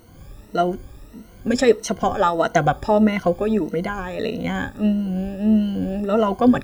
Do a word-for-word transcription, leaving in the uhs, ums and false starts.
แล้วไม่ใช่เฉพาะเราอะแต่แบบพ่อแม่เขาก็อยู่ไม่ได้อะไรเงี้ยอืมอืมแล้วเราก็เหมือน